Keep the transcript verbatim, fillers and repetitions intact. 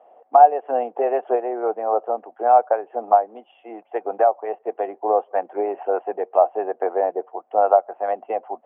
mai ales în interesul elevilor din învățământul primar, care sunt mai mici și se gândeau că este periculos pentru ei să se deplaseze pe vreme de furtună dacă se menține furtună.